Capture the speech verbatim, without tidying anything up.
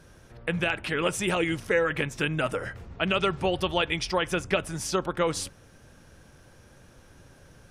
In that case, let's see how you fare against another. Another bolt of lightning strikes as Guts and Serpico